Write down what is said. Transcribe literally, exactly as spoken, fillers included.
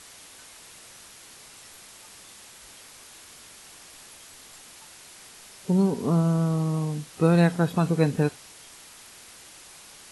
Bunu eee, böyle yaklaşman çok enter